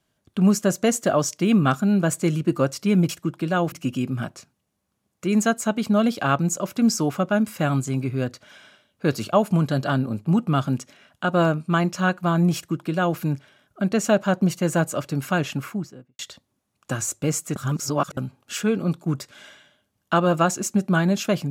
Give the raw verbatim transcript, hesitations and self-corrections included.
Du musst das Beste aus dem machen, was der liebe Gott dir nicht gut gelaufen gegeben hat. Den Satz habe ich neulich abends auf dem Sofa beim Fernsehen gehört. Hört sich aufmunternd an und mutmachend, aber mein Tag war nicht gut gelaufen und deshalb hat mich der Satz auf dem falschen Fuß erwischt. Das Beste, schön und gut. Aber was ist mit meinen Schwächen?